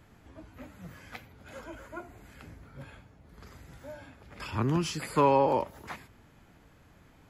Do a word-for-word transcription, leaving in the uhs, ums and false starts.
楽しそう。